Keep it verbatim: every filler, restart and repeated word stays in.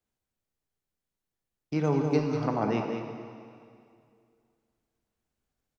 كيرة والجن حرام عليك.